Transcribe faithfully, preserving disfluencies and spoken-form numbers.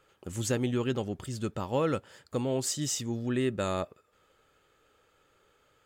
vous améliorer dans vos prises de parole, comment aussi, si vous voulez, bah,